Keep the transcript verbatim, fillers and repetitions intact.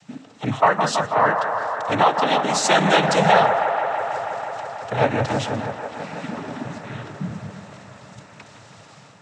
and hardness of heart can ultimately send them to hell. To have your attention.